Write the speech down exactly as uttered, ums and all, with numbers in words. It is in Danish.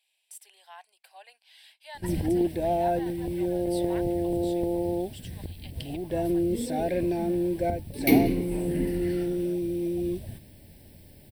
Stillet i retten i Kolding. Her er Buddham saranam gacchami.